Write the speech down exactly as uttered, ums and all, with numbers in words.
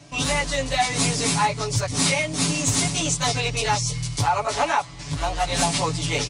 Legendary music icons sa Gen T cities ng Pilipinas para maghanap ng kanilang protege.